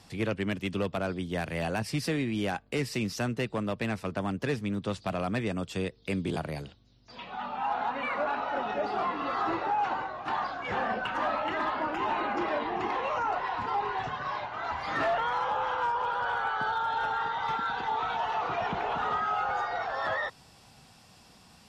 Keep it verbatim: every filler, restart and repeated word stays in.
Consiguiera el primer título para el Villarreal. Así se vivía ese instante cuando apenas faltaban tres minutos para la medianoche en Villarreal.